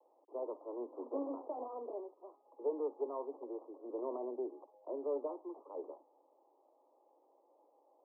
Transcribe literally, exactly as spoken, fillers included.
Sei doch vernünftig. Du bist eine andere, nicht wahr? Wenn du es genau wissen willst, ich liebe nur meinen Leben. Ein Soldat muss frei sein.